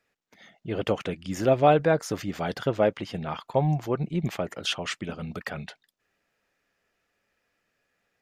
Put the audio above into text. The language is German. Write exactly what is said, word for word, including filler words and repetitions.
Ihre Tochter Gisela Wahlberg sowie weitere weibliche Nachkommen wurden ebenfalls als Schauspielerinnen bekannt.